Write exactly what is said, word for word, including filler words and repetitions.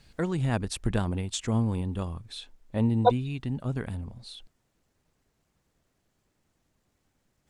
Early habits predominate strongly in dogs, and indeed in other animals.